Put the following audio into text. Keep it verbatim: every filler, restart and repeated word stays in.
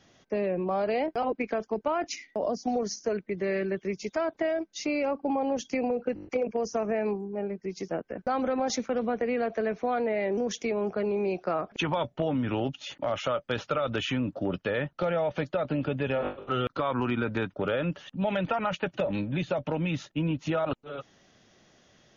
mare. Au picat copaci, au smuls stâlpii de electricitate și acum nu știm în cât timp o să avem electricitate. Am rămas și fără baterii la telefoane, nu știm încă nimica. Ceva pomi rupți, așa, pe stradă și în curte, care au afectat încăderea cablurile de curent. Momentan așteptăm. Li s-a promis inițial